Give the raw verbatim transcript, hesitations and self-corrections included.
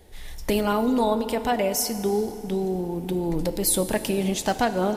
tem lá um nome que aparece do, do, do, da pessoa para quem a gente está pagando.